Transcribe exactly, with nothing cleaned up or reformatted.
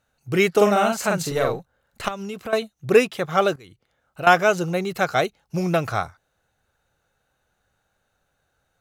ब्रिटनआ सानसेयाव थाम निफ्राय ब्रै खेबहालागै रागा जोंनायनि थाखाय मुंदांखा।